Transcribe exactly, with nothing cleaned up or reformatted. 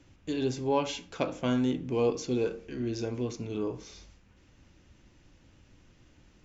IT is washed cut finely boiled so that IT resembles noodles